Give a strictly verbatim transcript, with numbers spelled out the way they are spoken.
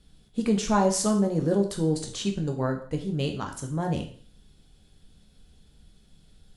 He contrived so many little tools to cheapen the work that he made lots of money.